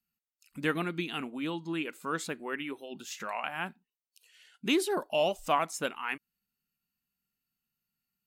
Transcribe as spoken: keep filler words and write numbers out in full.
They're going to be unwieldy at first, like where do you hold a straw at? These are all thoughts that I'm